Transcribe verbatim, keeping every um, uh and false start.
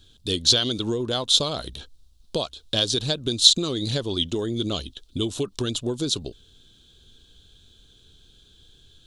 They examined the road outside, but as it had been snowing heavily during the night, no footprints were visible.